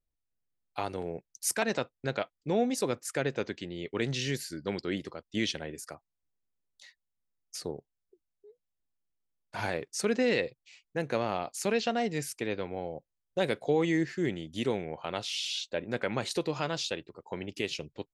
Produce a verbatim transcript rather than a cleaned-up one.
あの、疲れた、なんか脳みそが疲れた時にオレンジジュース飲むといいとかって言うじゃないですか。そう。はい。それで、なんかまあ、それじゃないですけれども、なんかこういうふうに議論を話したり、なんかまあ人と話したりとかコミュニケーション取っ